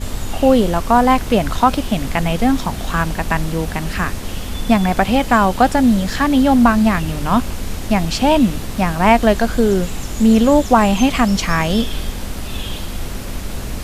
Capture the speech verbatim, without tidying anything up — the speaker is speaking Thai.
คุยแล้วก็แลกเปลี่ยนข้อคิดเห็นกันในเรื่องของความกตัญญูกันค่ะอย่างในประเทศเราก็จะมีค่านิยมบางอย่างอยู่เนาะอย่างเช่นอย่างแรกเลยก็คือมีลูกไวให้ทันใช้